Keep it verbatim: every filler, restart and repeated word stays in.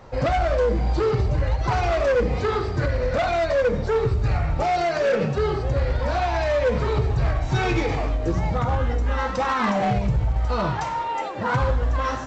It's calling my body, uh, calling my